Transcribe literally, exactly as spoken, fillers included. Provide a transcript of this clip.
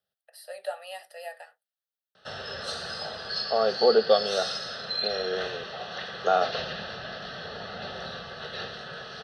Soy tu amiga, estoy acá. Ay, pobre tu amiga. Eh, nada.